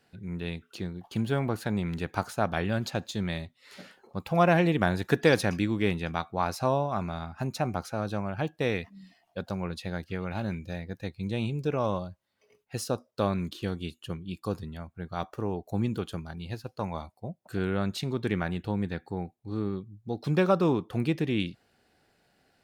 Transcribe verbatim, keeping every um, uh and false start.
인제 그 김소영 박사님 인제 박사 말년차쯤에 뭐 통화를 할 일이 많아서 그때가 제가 미국에 인제 막 와서 아마 한참 박사과정을 할 때였던 걸로 제가 기억을 하는데 그때 굉장히 힘들어했었던 기억이 좀 있거든요. 그리고 앞으로 고민도 좀 많이 했었던 것 같고 그런 친구들이 많이 도움이 됐고 그 뭐 군대 가도 동기들이